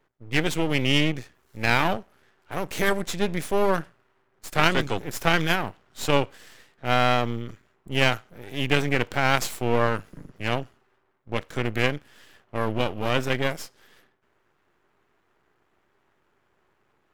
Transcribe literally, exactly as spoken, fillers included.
give us what we need now. I don't care what you did before. It's time. Fickle. It's time now. So, um, yeah, he doesn't get a pass for, you know, what could have been or what was, I guess.